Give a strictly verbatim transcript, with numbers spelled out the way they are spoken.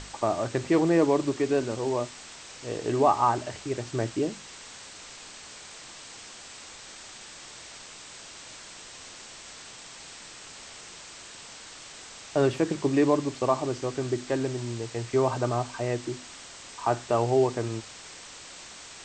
فكان في اغنيه برضو كده اللي هو آه، الوقعه الاخيره، سمعتيها؟ انا مش فاكر كوبليه برضو بصراحه، بس هو كان بيتكلم ان كان في واحده معاه في حياته حتى وهو كان